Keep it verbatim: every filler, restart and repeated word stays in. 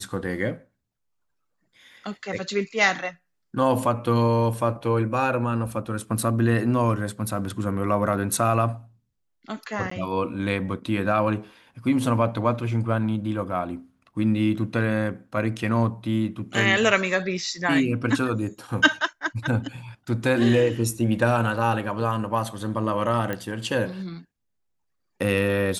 discoteche. Ok, E- facevi il P R? No, ho fatto, ho fatto il barman, ho fatto il responsabile, no, il responsabile, scusami, ho lavorato in sala, Ok. portavo le bottiglie ai tavoli e quindi mi sono fatto quattro cinque anni di locali, quindi tutte le parecchie notti, tutte Eh, le... allora mi capisci, Sì, dai. e perciò ti ho detto, tutte le festività, Natale, Capodanno, Pasqua, sempre a lavorare, eccetera, eccetera. Mhm. E